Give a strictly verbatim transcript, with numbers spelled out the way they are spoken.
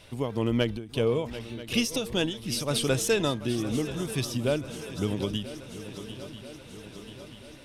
Voir dans le Mac de Cahors, Christophe Mali qui sera sur la scène hein, des Meule Bleu Festival le vendredi.